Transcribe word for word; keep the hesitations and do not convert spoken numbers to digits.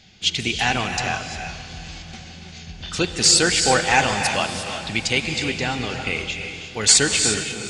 To the Add-on tab. Click the Search for Add-ons button to be taken to a download page, or search for